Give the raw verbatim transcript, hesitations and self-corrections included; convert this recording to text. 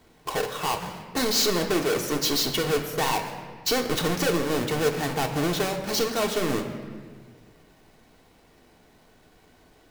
口号，但是呢，贝佐斯其实就会在，其实从这里面你就会看到，比如说他先告诉你，